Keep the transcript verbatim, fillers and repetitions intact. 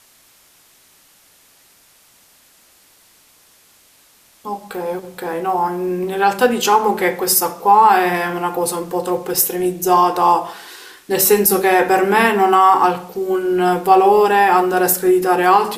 Ok, ok, no, in realtà diciamo che questa qua è una cosa un po' troppo estremizzata, nel senso che per me non ha alcun valore andare a screditare altri